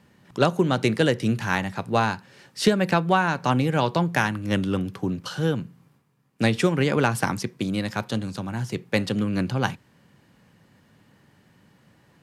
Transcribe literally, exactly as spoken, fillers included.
แล้วคุณมาร์ตินก็เลยทิ้งท้ายนะครับว่าเชื่อไหมครับว่าตอนนี้เราต้องการเงินลงทุนเพิ่มในช่วงระยะเวลาสามสิบปีนี้นะครับจนถึงสองพันห้าสิบเป็นจำนวนเงินเท่าไหร่